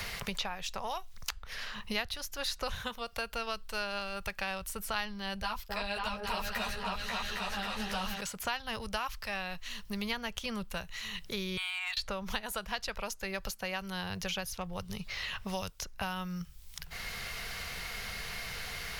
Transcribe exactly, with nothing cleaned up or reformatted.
отмечаю, что о, я чувствую, что вот это вот э, такая вот социальная давка, да, да, давка, давка, давка, давка, давка, социальная удавка на меня накинута, и что моя задача просто ее постоянно держать свободной. Вот. Эм.